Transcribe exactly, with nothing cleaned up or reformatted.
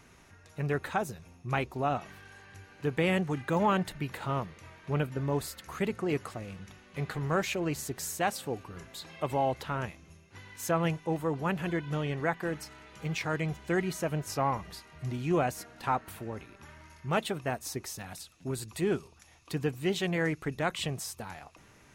and their cousin, Mike Love. The band would go on to become one of the most critically acclaimed and commercially successful groups of all time, selling over one hundred million records and charting thirty-seven songs in the U S Top forty. Much of that success was due to the visionary production style